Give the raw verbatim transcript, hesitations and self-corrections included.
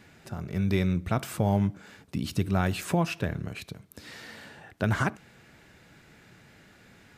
in den Plattformen, die ich dir gleich vorstellen möchte, dann hat